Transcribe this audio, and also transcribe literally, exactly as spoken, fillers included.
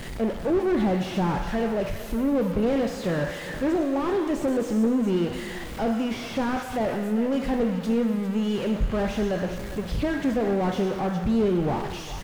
an overhead shot, kind of like through a banister. There's a lot of this in this movie, of these shots that really kind of give the impression that the, the characters that we're watching are being watched.